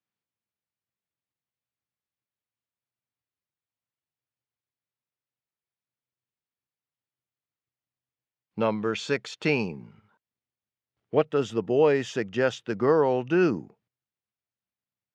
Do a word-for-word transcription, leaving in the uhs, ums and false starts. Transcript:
Number sixteen. What does the boy suggest the girl do?